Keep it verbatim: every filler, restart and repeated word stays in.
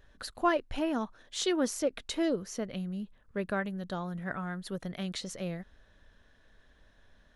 Quite pale. She was sick too, said Amy, regarding the doll in her arms with an anxious air.